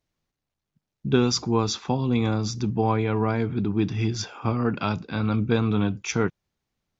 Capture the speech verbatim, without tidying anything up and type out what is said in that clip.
Dusk was falling as the boy arrived with his herd at an abandoned church.